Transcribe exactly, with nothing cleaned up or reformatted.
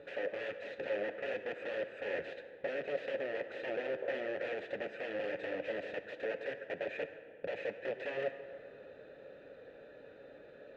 Bishop D two.